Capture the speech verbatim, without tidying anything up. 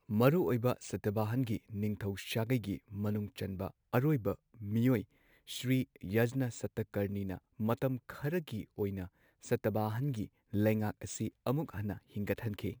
ꯃꯔꯨꯑꯣꯏꯕ ꯁꯇꯚꯥꯍꯟꯒꯤ ꯅꯤꯡꯊꯧ ꯁꯥꯒꯩꯒꯤ ꯃꯅꯨꯡ ꯆꯟꯕ ꯑꯔꯣꯏꯕ ꯃꯤꯑꯣꯏ ꯁ꯭ꯔꯤ ꯌꯖꯅ ꯁꯇꯀꯔꯅꯤꯅ ꯃꯇꯝ ꯈꯔꯒꯤ ꯑꯣꯏꯅ ꯁꯇꯚꯥꯍꯟꯒꯤ ꯂꯩꯉꯥꯛ ꯑꯁꯤ ꯑꯃꯨꯛ ꯍꯟꯅ ꯍꯤꯡꯒꯠꯍꯟꯈꯤ꯫